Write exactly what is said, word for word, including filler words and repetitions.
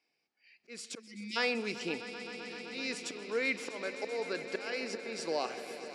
is to remain with him. He is to read from it all the days of his life.